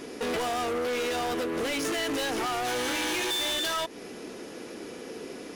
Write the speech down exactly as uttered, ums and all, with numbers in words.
Worry all the place in the hurry.